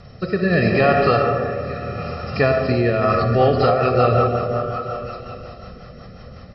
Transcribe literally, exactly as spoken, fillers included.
Look at that, he got the, got the uh, bolt out of the